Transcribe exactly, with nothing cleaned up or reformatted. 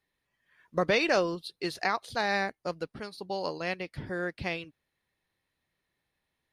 Barbados is outside of the principal Atlantic hurricane.